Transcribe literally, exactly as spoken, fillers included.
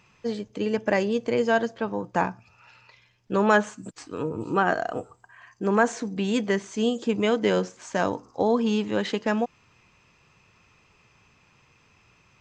de trilha para ir, três horas para voltar. Numa, uma, numa subida, assim, que, meu Deus do céu, horrível. Achei que ia morrer.